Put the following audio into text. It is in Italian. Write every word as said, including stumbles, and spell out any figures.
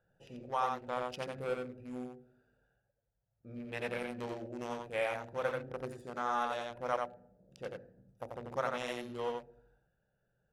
cinquanta cento euro in più, me ne prendo uno che è ancora più professionale, ancora, cioè, fatto ancora meglio.